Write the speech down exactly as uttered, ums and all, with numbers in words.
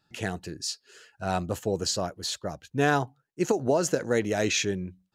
counters um, before the site was scrubbed. Now, if it was that radiation